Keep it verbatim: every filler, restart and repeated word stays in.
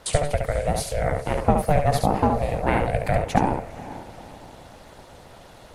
terrific with this, and hopefully this will help me land a good job.